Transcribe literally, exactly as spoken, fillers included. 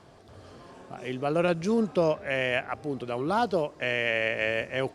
Il valore aggiunto è appunto da un lato è, è